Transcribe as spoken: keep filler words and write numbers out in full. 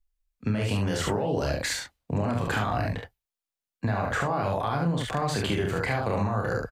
making this Rolex one of a kind. Now at trial, Ivan was prosecuted for capital murder,